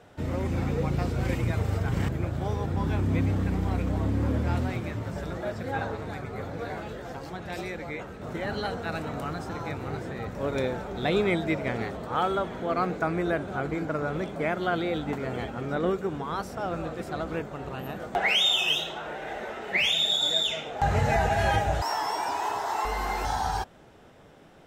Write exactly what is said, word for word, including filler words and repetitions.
பட்டாசு வெடிக்க ஆரம்பிச்சிட்டாங்க. இன்னும் போக போக வெறித்தனமாக இருக்கும். அதுக்காக தான் இங்கே இந்த செலிப்ரேஷன் நம்ம இங்கே செம்ம ஜாலியாக இருக்குது. கேரளாக்காரங்க மனசு இருக்கே மனசு ஒரு லைன் எழுதியிருக்காங்க, ஆலப்புறம் தமிழன் அப்படின்றத வந்து கேரளாலேயே எழுதியிருக்காங்க. அந்த அளவுக்கு மாசாக வந்துட்டு செலிப்ரேட் பண்ணுறாங்க.